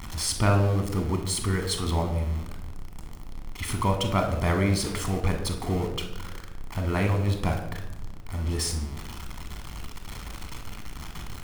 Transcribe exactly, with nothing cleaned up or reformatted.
The spell of the wood spirits was on him. He forgot about the berries at fourpence a quart, and lay on his back and listened.